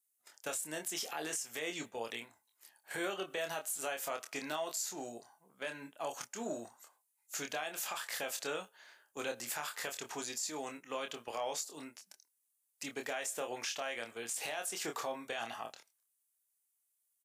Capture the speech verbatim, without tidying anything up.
Das nennt sich alles Value Boarding. Höre Bernhard Seifert genau zu, wenn auch du für deine Fachkräfte oder die Fachkräfteposition Leute brauchst und die Begeisterung steigern willst. Herzlich willkommen, Bernhard.